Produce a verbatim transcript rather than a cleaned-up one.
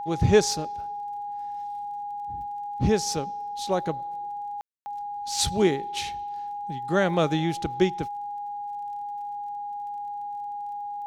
with hyssop. Hyssop, it's like a switch. Your grandmother used to beat the